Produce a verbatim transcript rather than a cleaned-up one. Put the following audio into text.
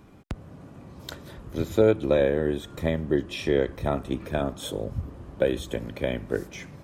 The third layer is Cambridgeshire County Council, based in Cambridge.